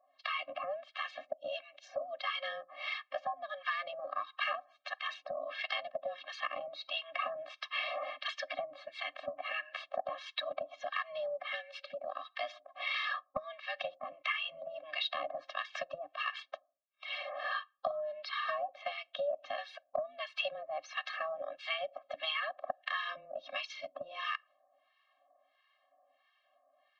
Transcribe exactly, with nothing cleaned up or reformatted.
zeigen kannst, dass es eben zu deiner besonderen Wahrnehmung auch passt, dass du für deine Bedürfnisse einstehen kannst, dass du Grenzen setzen kannst, dass du dich so annehmen kannst, wie du auch bist und wirklich dann dein Leben gestaltest, was zu dir passt. Und heute geht es um das Thema Selbstvertrauen und Selbstwert. Ähm, ich möchte dir